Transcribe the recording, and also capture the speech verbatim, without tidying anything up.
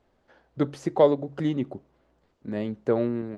do psicólogo clínico, né? Então,